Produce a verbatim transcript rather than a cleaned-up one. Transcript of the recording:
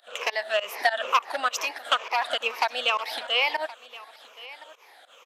Că le vezi, dar acum știm că fac parte din familia orhideelor.